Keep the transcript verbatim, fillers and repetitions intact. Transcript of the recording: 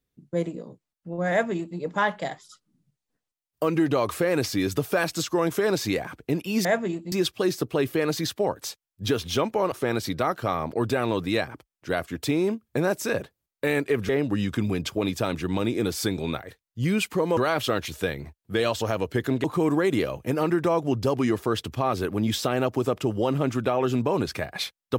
radio, wherever you get your podcast. Underdog Fantasy is the fastest growing fantasy app and easy, easiest place to play fantasy sports. Just jump on fantasy dot com or download the app, draft your team, and that's it. And if game where you can win twenty times your money in a single night. Use promo drafts aren't your thing. They also have a pick'em code radio, and Underdog will double your first deposit when you sign up with up to one hundred dollars in bonus cash.